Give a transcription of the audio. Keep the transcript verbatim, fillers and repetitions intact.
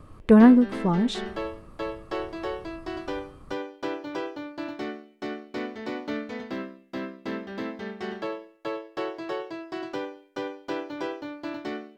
Don't I look flush?